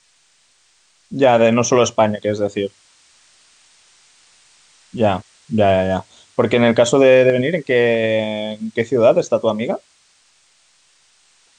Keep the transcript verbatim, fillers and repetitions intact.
Ya, de no solo España, que es decir. Ya, ya, ya, ya. Porque en el caso de, de venir, ¿en qué, en qué ciudad está tu amiga?